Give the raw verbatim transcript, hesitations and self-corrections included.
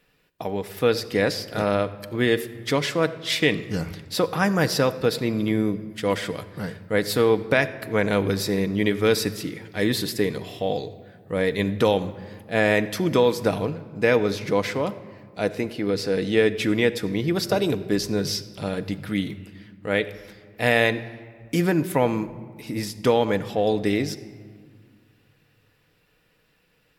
our first guest, uh, with Joshua Chin. Yeah. So I myself personally knew Joshua. Right. Right. So back when I was in university, I used to stay in a hall, right, in a dorm. And two doors down, there was Joshua. I think he was a year junior to me. He was studying a business uh, degree, right? And even from his dorm and hall days,